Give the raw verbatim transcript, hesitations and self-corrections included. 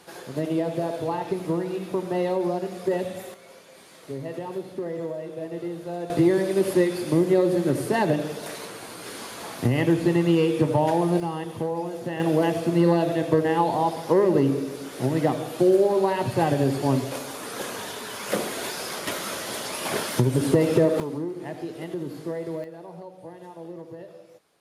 And then you have that black and green for Mayo running fifth. They head down the straightaway. Then it is uh, Deering in the sixth, Munoz in the seventh, Anderson in the eight, Duvall in the nine, Coral in the ten, West in the eleven, and Bernal off early. Only got four laps out of this one. Little mistake there for Root at the end of the straightaway. That'll help Brent out a little bit.